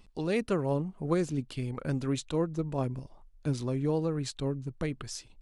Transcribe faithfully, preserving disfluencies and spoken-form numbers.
Later on, Wesley came and restored the Bible, as Loyola restored the papacy.